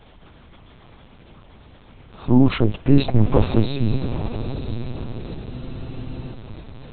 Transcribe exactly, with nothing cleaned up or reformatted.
Слушать песню «Пососи».